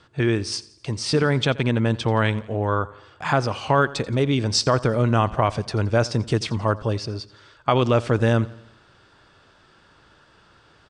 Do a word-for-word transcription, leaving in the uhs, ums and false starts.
who is considering jumping into mentoring or has a heart to maybe even start their own nonprofit to invest in kids from hard places, I would love for them